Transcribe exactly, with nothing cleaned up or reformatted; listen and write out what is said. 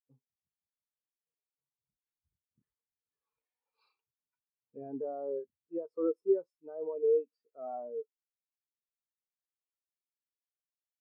And uh, yeah, so the C S nine one eight, uh,